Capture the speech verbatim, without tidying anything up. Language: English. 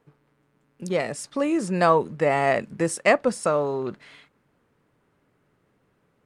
Yes, please note that this episode